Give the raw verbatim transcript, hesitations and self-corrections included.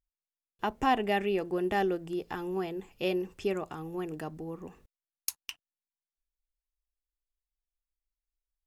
Apar gariyo go ndalo gi ang'wen en piero ang'wen gaboro.